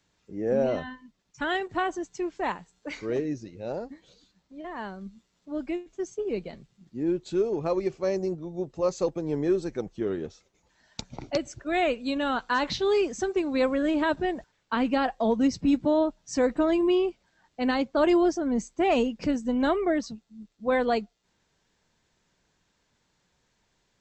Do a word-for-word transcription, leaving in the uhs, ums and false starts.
Yeah. Yeah. Time passes too fast. Crazy, huh? Yeah. Well, good to see you again. You too. How are you finding Google Plus helping your music? I'm curious. It's great. You know, actually, something weird really happened. I got all these people circling me, and I thought it was a mistake because the numbers were like